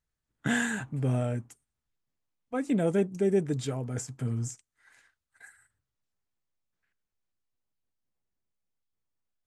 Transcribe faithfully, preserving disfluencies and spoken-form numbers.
But but you know, they they did the job, I suppose.